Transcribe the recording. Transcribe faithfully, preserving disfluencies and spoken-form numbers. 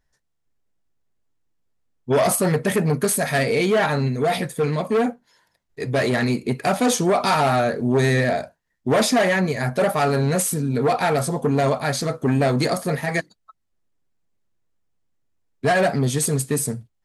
هو اصلا متاخد من قصه حقيقيه عن واحد في المافيا، بقى يعني اتقفش ووقع ووشى، يعني اعترف على الناس اللي وقع العصابه كلها، وقع الشبكه كلها، ودي اصلا حاجه. لا لا، مش جيسون ستيسن.